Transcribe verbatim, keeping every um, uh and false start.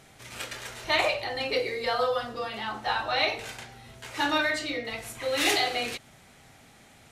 Okay, and then get your yellow one going out that way. Come over to your next balloon and make